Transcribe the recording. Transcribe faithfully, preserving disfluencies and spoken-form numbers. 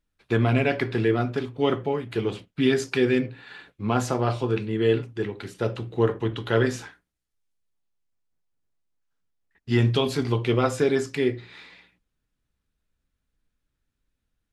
de manera que te levante el cuerpo y que los pies queden más abajo del nivel de lo que está tu cuerpo y tu cabeza. Y entonces lo que va a hacer es que